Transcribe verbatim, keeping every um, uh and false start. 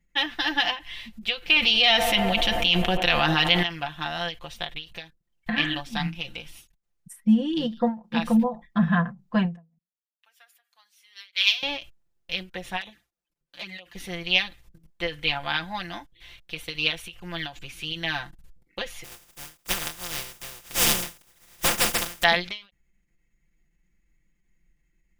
Yo quería hace mucho tiempo trabajar en la Embajada de Costa Rica en Los Ah, Ángeles sí, y y cómo, y hasta, cómo, ajá, cuéntame. pues hasta consideré empezar en lo que se diría desde abajo, ¿no? Que sería así como en la oficina, pues, trabajo de, de oficina, con tal de